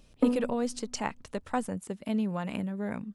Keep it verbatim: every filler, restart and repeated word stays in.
He could always detect the presence of anyone in a room.